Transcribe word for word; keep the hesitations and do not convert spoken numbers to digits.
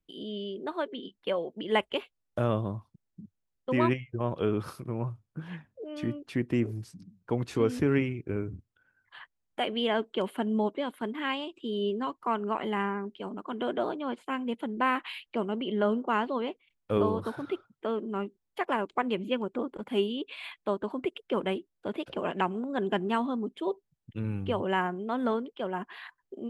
nó hơi bị kiểu bị lệch ấy, Ờ, đúng không? Siri đúng không? Ừ, đúng không? Truy, Ừ, truy tìm công chúa ừ. Siri. Ừ. Tại vì là kiểu phần một với ở phần hai ấy thì nó còn gọi là kiểu nó còn đỡ đỡ, nhưng mà sang đến phần ba kiểu nó bị lớn quá rồi ấy. Tớ Ừ. tớ không thích, tớ nói chắc là quan điểm riêng của tớ, tớ thấy tớ tớ không thích cái kiểu đấy, tớ thích kiểu là đóng gần gần nhau hơn một chút, Ừ. kiểu là nó lớn, kiểu là